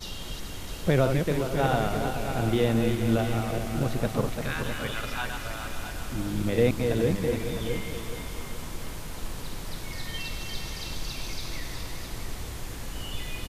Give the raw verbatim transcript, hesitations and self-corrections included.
Pero a ti te gusta también la música tropical, y merengue, tal vez.